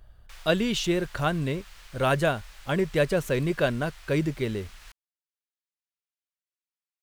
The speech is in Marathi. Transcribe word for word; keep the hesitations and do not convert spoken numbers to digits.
अली शेर खानने राजा आणि त्याच्या सैनिकांना कैद केले.